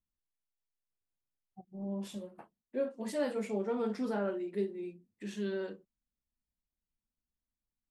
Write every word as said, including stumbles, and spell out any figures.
哦，是的，因为我现在就是我专门住在了一个离就是